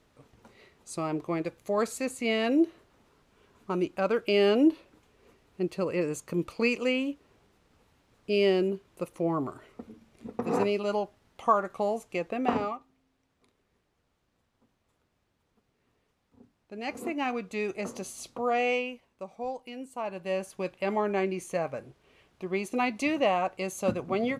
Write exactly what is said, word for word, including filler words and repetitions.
So I'm going to force this in on the other end until it is completely in the former. If there's any little particles, get them out. The next thing I would do is to spray the whole inside of this with M R ninety-seven. The reason I do that is so that when you're